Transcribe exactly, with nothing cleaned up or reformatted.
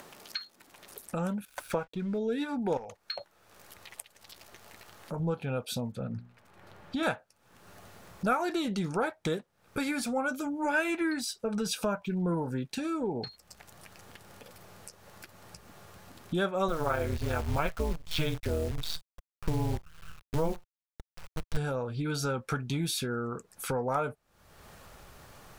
Unfucking believable. I'm looking up something. Yeah. Not only did he direct it, but he was one of the writers of this fucking movie, too. You have other writers. You have Michael Jacobs, who wrote... What the hell? He was a producer for a lot of